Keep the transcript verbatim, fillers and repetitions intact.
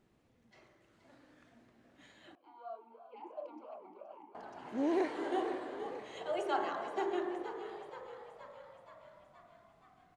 At least not now.